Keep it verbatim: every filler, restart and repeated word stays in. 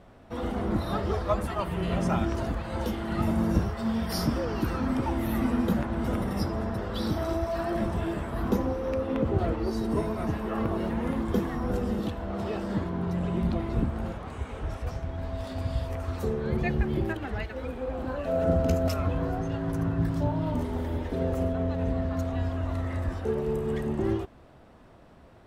Kommst du noch früh gesagt?